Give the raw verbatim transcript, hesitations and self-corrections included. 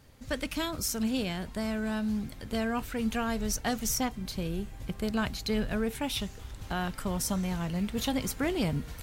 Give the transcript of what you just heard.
But the council here, they're um, they're offering drivers over seventy if they'd like to do a refresher uh, course on the island, which I think is brilliant.